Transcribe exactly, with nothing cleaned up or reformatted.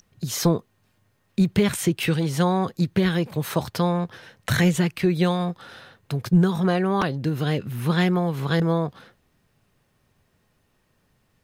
ils sont hyper sécurisants, hyper réconfortants, très accueillants. Donc normalement, elle devrait vraiment, vraiment